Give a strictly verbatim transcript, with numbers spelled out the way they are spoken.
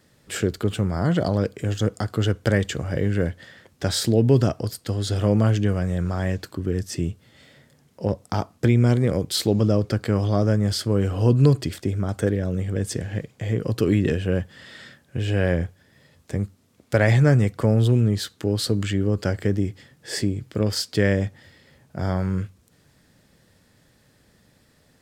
všetko, čo máš, ale akože prečo, hej, že tá sloboda od toho zhromažďovania majetku vecí a primárne od sloboda od takého hľadania svojej hodnoty v tých materiálnych veciach, hej, hej o to ide, že, že ten prehnane konzumný spôsob života, kedy si proste um,